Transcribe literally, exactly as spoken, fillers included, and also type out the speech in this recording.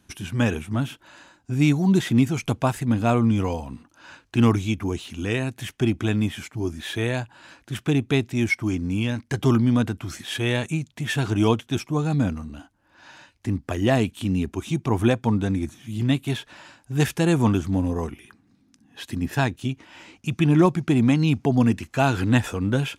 Στις μέρες μας διηγούνται συνήθως τα πάθη μεγάλων ηρώων, την οργή του Αχιλλέα, τις περιπλανήσεις του Οδυσσέα, τις περιπέτειες του Ενία, τα τολμήματα του Θησέα ή τις αγριότητες του Αγαμέμνονα. Την παλιά εκείνη εποχή προβλέπονταν για τις γυναίκες δευτερεύοντες μόνο ρόλοι. Στην Ιθάκη η Πηνελόπη περιμένει υπομονετικά γνέθοντας